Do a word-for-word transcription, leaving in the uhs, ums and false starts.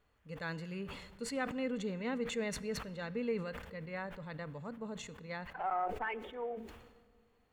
ਗੀਤਾਂਜਲੀ, ਤੁਸੀਂ ਆਪਣੇ ਰੁਝੇਵਿਆਂ ਵਿੱਚੋਂ ਐਸ ਬੀ ਐਸ ਪੰਜਾਬੀ ਲਈ ਵਕਤ ਕੱਢਿਆ, ਤੁਹਾਡਾ ਬਹੁਤ ਬਹੁਤ ਸ਼ੁਕਰੀਆ। Thank you.